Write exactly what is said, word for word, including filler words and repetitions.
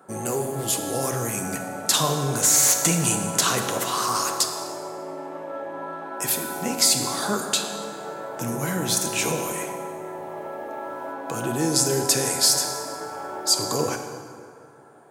nose-watering, tongue-stinging type of hot. If it makes you hurt, then where is the joy? But it is their taste, so go ahead.